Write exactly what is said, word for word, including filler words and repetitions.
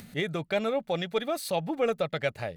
ଏ ଦୋକାନର ପନିପରିବା ସବୁବେଳେ ତଟକା ଥାଏ!